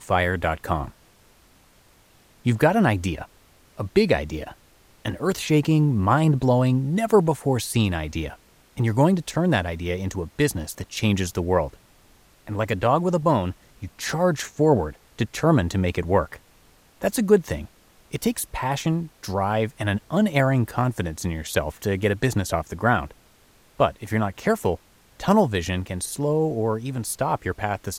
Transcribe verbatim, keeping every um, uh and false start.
fire dot com. You've got an idea, a big idea, an earth-shaking, mind-blowing, never-before-seen idea, and you're going to turn that idea into a business that changes the world. And like a dog with a bone, you charge forward, determined to make it work. That's a good thing. It takes passion, drive, and an unerring confidence in yourself to get a business off the ground. But if you're not careful, tunnel vision can slow or even stop your path to